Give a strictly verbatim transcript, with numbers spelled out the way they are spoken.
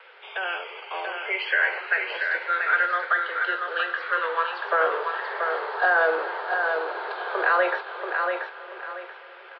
Um, I'm pretty sure I can find most of them. I don't know if I can get links for the ones from um, um, from Alex, from Alex.